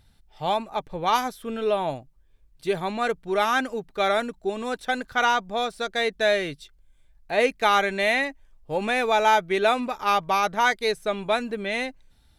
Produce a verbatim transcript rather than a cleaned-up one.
हम अफवाह सुनलहुँ जे हमर पुरान उपकरण कोनो क्षण खराब भऽ सकैत अछि। एहि कारणेँ होमयवला विलम्ब आ बाधा के सम्बन्धमे